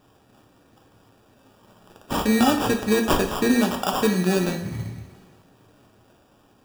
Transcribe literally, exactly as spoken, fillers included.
семнадцать лет со фильмом о футболе.